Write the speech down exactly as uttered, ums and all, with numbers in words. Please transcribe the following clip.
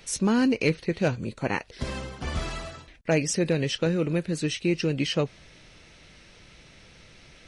رسما افتتاح می کند. رئیس دانشگاه علوم پزشکی جندی شاپور